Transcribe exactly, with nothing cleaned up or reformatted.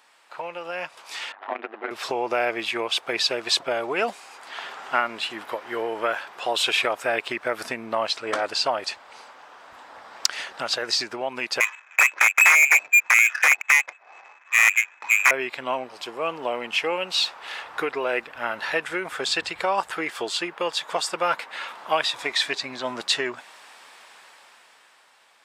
corner there. Under the boot floor there is your space saver spare wheel, and you've got your uh, polster shelf there to keep everything nicely out of sight. Now, so this is the one litre. Very economical to run, low insurance, good leg and headroom for a city car, three full seat belts across the back, Isofix fittings on the two